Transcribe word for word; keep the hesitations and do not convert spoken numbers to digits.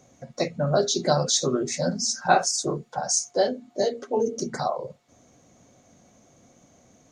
Technological solutions have surpassed the political.